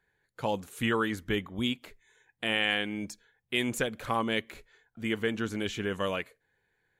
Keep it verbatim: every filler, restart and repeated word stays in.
called Fury's Big Week. And in said comic, the Avengers Initiative are like